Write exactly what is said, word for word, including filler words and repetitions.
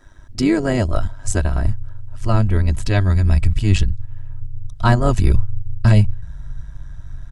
"Dear Layla," said I, floundering and stammering in my confusion, "I love you. I...